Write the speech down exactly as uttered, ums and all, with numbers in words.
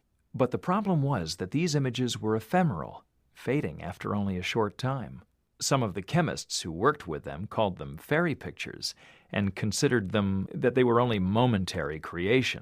But the problem was that these images were ephemeral, fading after only a short time. Some of the chemists who worked with them called them fairy pictures and considered them that they were only momentary creations.